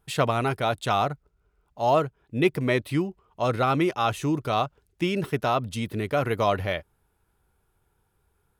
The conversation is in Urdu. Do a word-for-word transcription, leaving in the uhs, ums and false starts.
شبانہ کا چار اور نک میتھیو اور رامی عاشور کا تین خطاب جیتنے کا ریکارڈ ہے۔